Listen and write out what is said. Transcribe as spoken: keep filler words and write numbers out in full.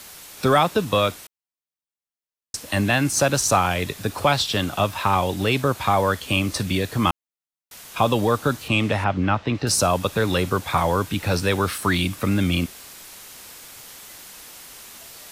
throughout the book, and then set aside the question of how labor power came to be a commodity, how the worker came to have nothing to sell but their labor power because they were freed from the means